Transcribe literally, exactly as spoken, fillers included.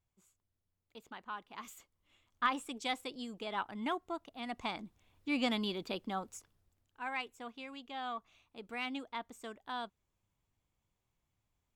it's my podcast. I suggest that you get out a notebook and a pen. You're going to need to take notes. All right, so here we go. A brand new episode of